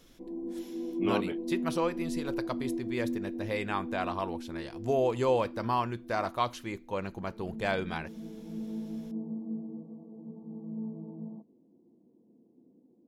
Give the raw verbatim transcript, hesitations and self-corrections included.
No, no niin. Sitten mä soitin sillä, että pistin viestin, että hei, nää on täällä, haluaksena, ja voo, joo, että mä oon nyt täällä kaksi viikkoa ennen kuin mä tuun käymään.